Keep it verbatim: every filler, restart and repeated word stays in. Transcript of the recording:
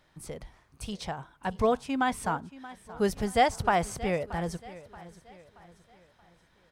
answered, "Teacher, I brought you my son, who is possessed by a spirit that is